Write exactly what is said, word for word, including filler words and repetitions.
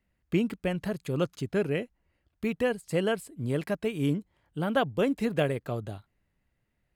Pink panther ᱪᱚᱞᱚᱛ ᱪᱤᱛᱟᱹᱨ ᱨᱮ ᱯᱤᱴᱟᱨ ᱥᱮᱞᱟᱨᱥ ᱧᱮᱞ ᱠᱟᱛᱮ ᱤᱧ ᱞᱟᱸᱫᱟ ᱵᱟᱹᱧ ᱛᱷᱤᱨ ᱫᱟᱲᱮ ᱠᱟᱣᱫᱟ ᱾